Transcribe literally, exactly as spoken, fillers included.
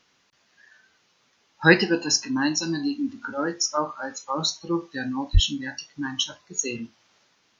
Heute wird das gemeinsame liegende Kreuz auch als Ausdruck der nordischen Wertegemeinschaft gesehen.